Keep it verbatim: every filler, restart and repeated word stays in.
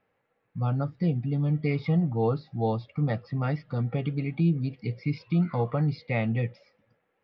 One of the implementation goals was to maximize compatibility with existing open standards.